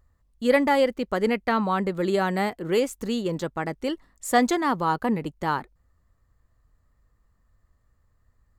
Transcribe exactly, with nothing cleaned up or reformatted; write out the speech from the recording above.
இரண்டாயிரத்தி பதினெட்டாம் ஆண்டு வெளியான ரேஸ் த்ரீ என்ற படத்தில் சஞ்சனாவாக நடித்தார்.